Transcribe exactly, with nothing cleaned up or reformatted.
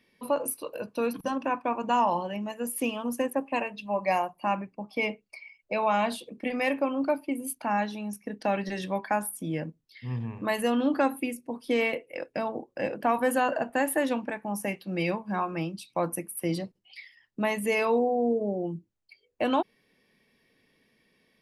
Eu tô estudando para a prova da ordem, mas assim, eu não sei se eu quero advogar, sabe? Porque eu acho, primeiro que eu nunca fiz estágio em escritório de advocacia, Uhum. mas eu nunca fiz porque eu, eu- eu- talvez a- até seja um preconceito meu, realmente, pode ser que seja, mas eu eu não